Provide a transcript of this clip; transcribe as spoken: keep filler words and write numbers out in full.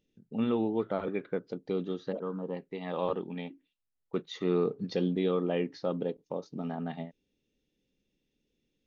उन लोगों को टारगेट कर सकते हो जो शहरों में रहते हैं और उन्हें कुछ जल्दी और लाइट सा ब्रेकफास्ट बनाना है।